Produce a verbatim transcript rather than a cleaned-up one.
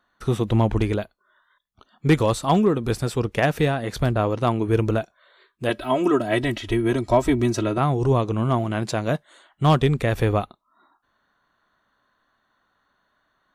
சுத்தமாக பிடிக்கல. பிகாஸ் அவங்களோட பிஸ்னஸ் ஒரு கேஃபேயாக எக்ஸ்பேண்ட் ஆகிறது அவங்க விரும்பலை. தட் அவங்களோட ஐடென்டிட்டி வெறும் காஃபி பீன்ஸில் தான் உருவாகணும்னு அவங்க நினச்சாங்க, நாட் இன் கேஃபேவா.